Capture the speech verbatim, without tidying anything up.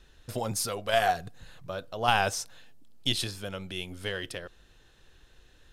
one so bad, but alas, it's just Venom being very terrible.